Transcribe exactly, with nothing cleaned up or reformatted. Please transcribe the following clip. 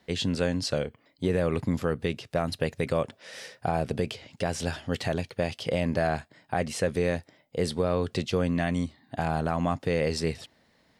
zone. So yeah, they were looking for a big bounce back. They got uh, the big Gazla Retallick back and uh, Adi Savea as well to join Nani uh, Laumape as their